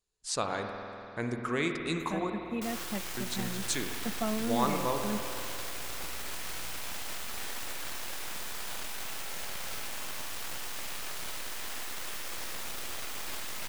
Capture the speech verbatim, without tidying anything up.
side, and the great inchoate returned to one about